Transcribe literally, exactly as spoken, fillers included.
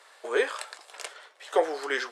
ouvrir. Puis quand vous voulez jouer,